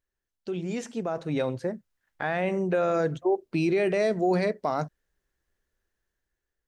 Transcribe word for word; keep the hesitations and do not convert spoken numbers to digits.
तो लीज की बात हुई है उनसे। एंड जो पीरियड है वो है पाँच।